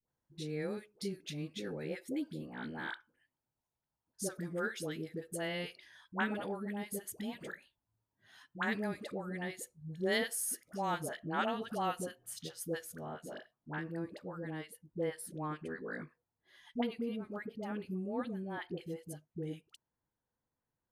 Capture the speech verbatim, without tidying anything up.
you to change your way of thinking on that. So conversely, you could say, I'm going to organize this pantry. I'm going to organize this closet, not all the closets, just this closet. I'm going to organize this laundry room. And you can even break it down even more than that if it's a big